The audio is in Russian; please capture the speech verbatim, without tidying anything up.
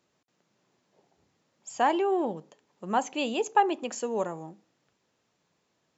салют в москве есть памятник суворову